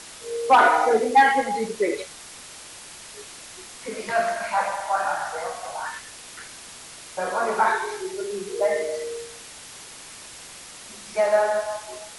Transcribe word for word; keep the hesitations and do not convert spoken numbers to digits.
Right, so we're now going to do the bridge. Because it doesn't help quite nicely off the line. So on your back, you will use the legs together.